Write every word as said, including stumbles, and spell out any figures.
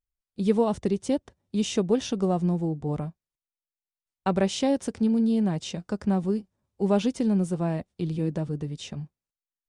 Его авторитет еще больше головного убора. Обращаются к нему не иначе, как на «вы», уважительно называя Ильей Давыдовичем.